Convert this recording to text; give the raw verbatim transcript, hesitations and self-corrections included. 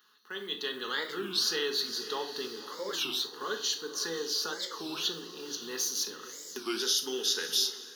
Premier Daniel Andrews says he's adopting a cautious approach, but says such caution is necessary. Those are small steps.